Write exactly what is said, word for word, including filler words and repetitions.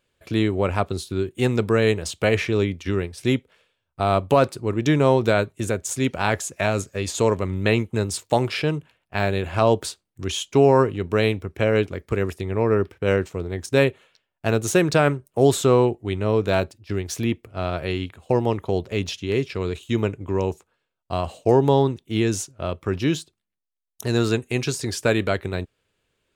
what happens to the, in the brain, especially during sleep. Uh, but what we do know that is that sleep acts as a sort of a maintenance function, and it helps restore your brain, prepare it, like put everything in order, prepare it for the next day. And at the same time, also, we know that during sleep, uh, a hormone called H G H, or the human growth uh, hormone, is uh, produced. And there was an interesting study back in